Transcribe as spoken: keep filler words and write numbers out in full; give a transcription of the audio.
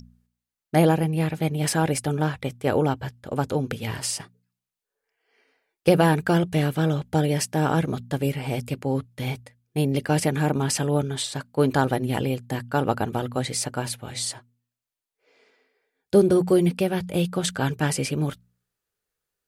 Meilarenjärven ja Saariston lahdet ja ulapat ovat umpijäässä. Kevään kalpea valo paljastaa armotta virheet ja puutteet niin likaisen harmaassa luonnossa kuin talven jäljiltä kalvakan valkoisissa kasvoissa. Tuntuu kuin kevät ei koskaan pääsisi murtamaan.